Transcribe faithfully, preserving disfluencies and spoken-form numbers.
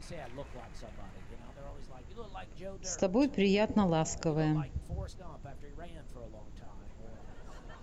с тобой приятно ласковое.